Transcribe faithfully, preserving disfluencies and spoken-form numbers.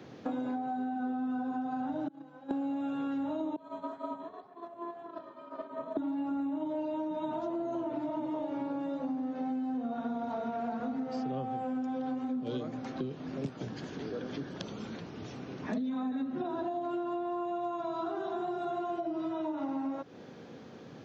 حي على الفلاح.